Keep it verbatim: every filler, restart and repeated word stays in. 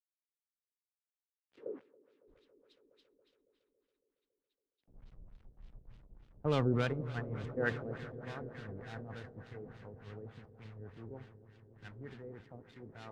Hello everybody, my name is Eric Lake. I'm on the Public Relations team here at Google, and I'm here today to talk to you about